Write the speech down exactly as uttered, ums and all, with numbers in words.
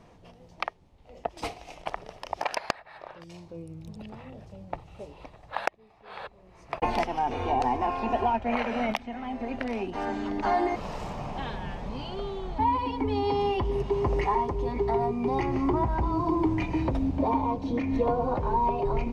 Check them out again. I know. Keep it locked right here to win. Channel nine three three. Find me like an animal that keep your eye on.